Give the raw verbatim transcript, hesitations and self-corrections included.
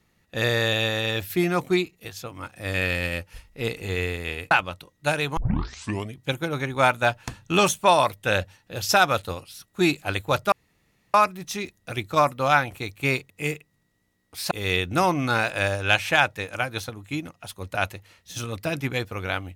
Eh, fino qui, insomma, eh, eh, eh, sabato daremo per quello che riguarda lo sport. Eh, sabato qui alle quattordici. Ricordo anche che eh, eh, non eh, lasciate Radio San Lucchino, ascoltate, ci sono tanti bei programmi